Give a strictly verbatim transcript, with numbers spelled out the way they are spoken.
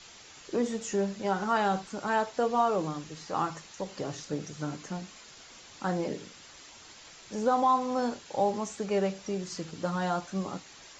Üzücü. Yani hayatı, hayatta var olan bir şey. Artık çok yaşlıydı zaten. Hani zamanlı olması gerektiği bir şekilde hayatının